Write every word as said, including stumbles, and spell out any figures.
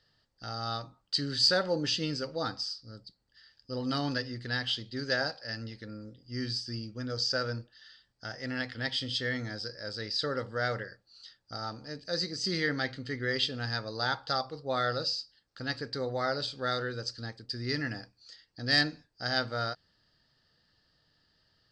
uh, to several machines at once. It's little known that you can actually do that, and you can use the Windows seven uh, internet connection sharing as a, as a sort of router. Um, as you can see here in my configuration, I have a laptop with wireless connected to a wireless router that's connected to the internet. And then I have a